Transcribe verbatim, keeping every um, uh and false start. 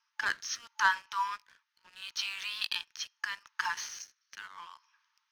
Katsu tendon, onigiri, and chicken casserole.